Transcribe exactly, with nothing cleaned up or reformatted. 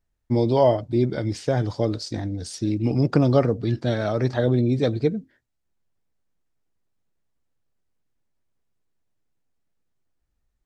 الموضوع بيبقى مش سهل خالص يعني، بس م- ممكن اجرب. انت قريت حاجه بالانجليزي قبل كده؟